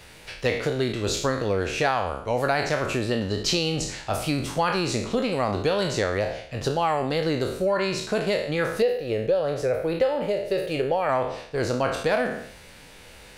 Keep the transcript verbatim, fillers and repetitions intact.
that could lead to a sprinkle or a shower. Overnight temperatures into the teens, a few twenties, including around the Billings area, and tomorrow mainly the forties, could hit near fifty in Billings, and if we don't hit fifty tomorrow, there's a much better